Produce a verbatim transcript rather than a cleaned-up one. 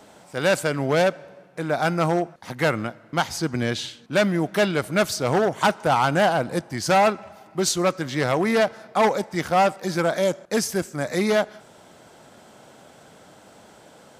ثلاثة نواب إلا أنه حجرنا، ما حسبناش، لم يكلف نفسه حتى عناء الاتصال بالسلطات الجهوية أو اتخاذ إجراءات استثنائية.